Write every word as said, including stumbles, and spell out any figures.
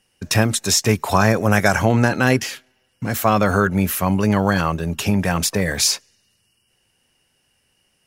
Attempts to stay quiet when I got home that night, my father heard me fumbling around and came downstairs.